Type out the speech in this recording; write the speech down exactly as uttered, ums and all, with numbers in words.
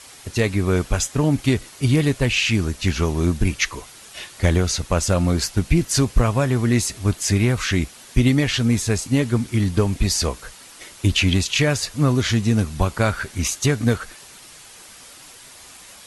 Натягивая по стромке, еле тащила тяжелую бричку. Колеса по самую ступицу проваливались в отсыревший, перемешанный со снегом и льдом песок. И через час на лошадиных боках и стегнах